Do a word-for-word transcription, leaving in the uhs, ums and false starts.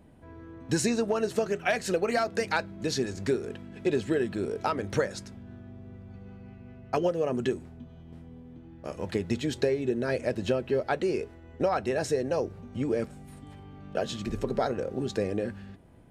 The season one is fucking excellent. What do y'all think? I, this shit is good. It is really good. I'm impressed. I wonder what I'm gonna do. Uh, okay, did you stay the night at the junkyard? I did. No, I did. I said no. You F. I should get the fuck up out of there. We were staying there.